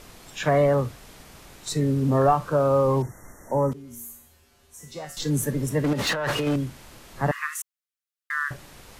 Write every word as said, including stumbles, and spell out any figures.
trail to Morocco, all these suggestions that he was living in Turkey, had a house